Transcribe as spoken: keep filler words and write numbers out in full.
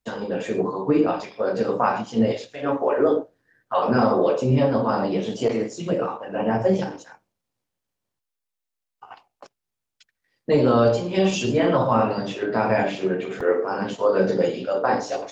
相应的税务合规啊，这块这个话题现在也是非常火热。好，那我今天的话呢，也是借这个机会啊，跟大家分享一下。那个今天时间的话呢，其实大概是就是刚才说的这个一个半小